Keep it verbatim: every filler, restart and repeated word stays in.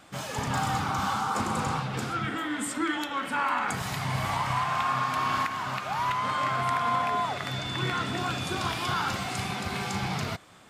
Let me hear you scream one more time. We have one song left.